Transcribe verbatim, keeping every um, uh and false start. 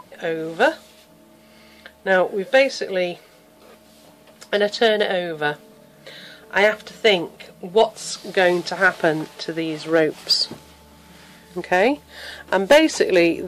over. Now we've basically, when I turn it over, I have to think what's going to happen to these ropes. Okay, and basically